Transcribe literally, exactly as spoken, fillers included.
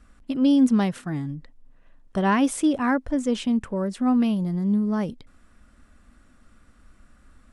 It means, my friend, that I see our position towards Romaine in a new light.